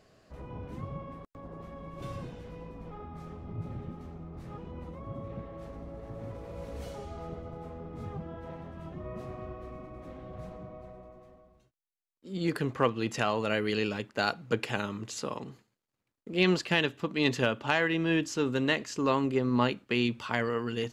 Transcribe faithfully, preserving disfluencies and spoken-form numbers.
You can probably tell that I really like that Becalmed song. The game's kind of put me into a piratey mood, so the next long game might be pyro related.